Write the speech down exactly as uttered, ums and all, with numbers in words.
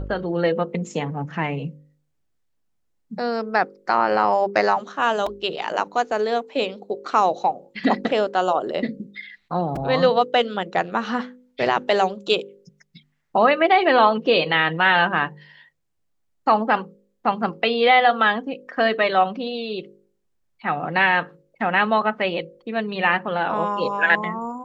จะรู้เลยว่าเป็นเสียงของใครเออแบบตอนเราไปร้องคาราโอเกะอะเราก็จะเลือกเพลงคุกเข่าของค็อกเทลตลอดเลยอ๋อไม่รู้ว่าเป็นเหมือนกันป่ะคะเวลาไปร้องเกะโอ้ยไม่ได้ไปร้องเก๋นานมากแล้วค่ะสองสามสองสามปีได้แล้วมั้งที่เคยไปร้องที่แถวหน้าแถวหน้ามอเกษตรที่มันมีร้านคาราอ๋อโอเกะร้านนึง